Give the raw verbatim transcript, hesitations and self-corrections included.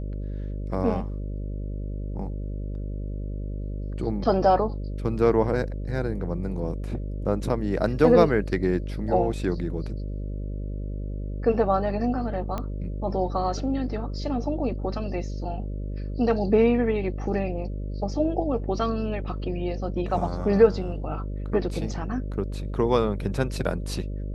아, 응. 어, 좀 전자로? 전자로 하, 해야 되는 게 맞는 것 같아. 난 참 이 근데, 안정감을 되게 어. 중요시 여기거든. 근데 만약에 생각을 해봐. 음, 어, 너가 십 년 뒤에 확실한 성공이 보장돼 있어. 근데 뭐 매일매일이 불행해. 어, 성공을 보장을 받기 위해서 네가 막 아, 굴려지는 거야. 그래도 그렇지, 괜찮아? 그렇지. 그러고는 괜찮진 않지.